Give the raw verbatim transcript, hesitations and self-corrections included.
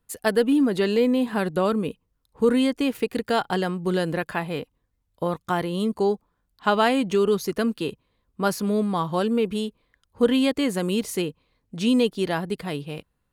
ادبی مجلے نے ہر دور میں حریت فکر کا علم بلند رکھا ہے اور قارئین کو ہوائے جور و ستم کے مسموم ماحول میں بھی حریت ضمیر سے جینے کی راہ دکھائی ہے ۔